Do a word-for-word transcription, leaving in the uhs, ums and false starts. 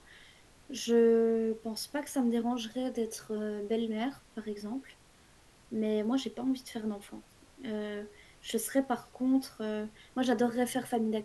Je pense pas que ça me dérangerait d'être, heu, belle-mère, par exemple, mais moi j'ai pas envie de faire d'enfant. Heu, je serais par contre, heu moi j'adorerais faire famille d'acc